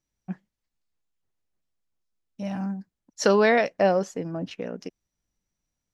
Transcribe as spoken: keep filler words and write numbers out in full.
Yeah. So where else in Montreal do